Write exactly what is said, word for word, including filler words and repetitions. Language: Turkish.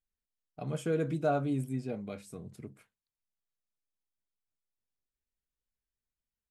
Ama şöyle bir daha bir izleyeceğim baştan oturup.